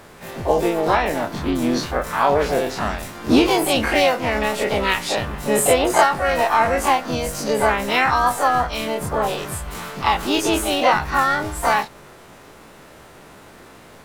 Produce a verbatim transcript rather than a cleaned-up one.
While being light enough to be used for hours at a time. You can see Creo Parametric in action, the same software that Arbortech used to design their AllSaw and its blades, at P T C dot com slash